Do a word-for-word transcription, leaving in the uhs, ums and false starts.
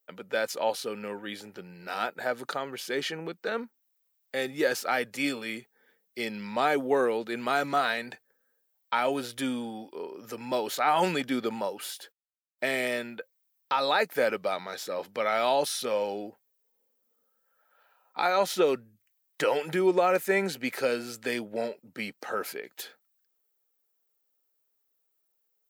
but that's also no reason to not have a conversation with them. And yes, ideally, in my world, in my mind, I always do the most. I only do the most. And I like that about myself, but I also, I also don't do a lot of things because they won't be perfect.